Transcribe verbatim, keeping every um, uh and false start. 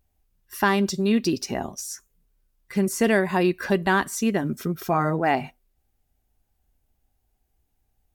Find new details. Consider how you could not see them from far away.